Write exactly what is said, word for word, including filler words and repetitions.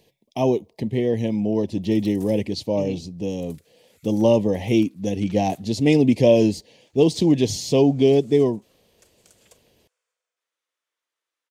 I would compare him more to J J Redick as far mm-hmm. as the the love or hate that he got, just mainly because those two were just so good. They were